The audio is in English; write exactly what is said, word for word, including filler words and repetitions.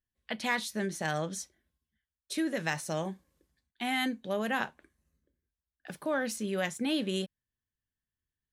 attach themselves to the vessel and blow it up. Of course, the U S Navy